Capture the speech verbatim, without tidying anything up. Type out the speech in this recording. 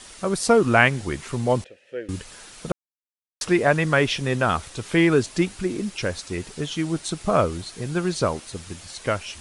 I was so languid from want of food that I had animation enough to feel as deeply interested as you would suppose in the results of the discussion.